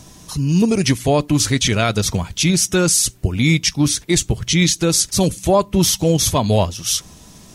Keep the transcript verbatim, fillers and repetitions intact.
Número de fotos retiradas com artistas, políticos, esportistas, são fotos com os famosos.